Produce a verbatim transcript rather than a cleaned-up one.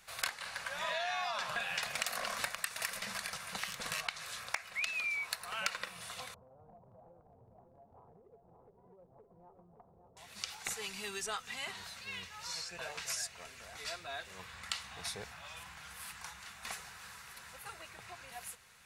Seeing who is up here. A good old scrunner. Yeah, man. That's it. I thought we could probably have some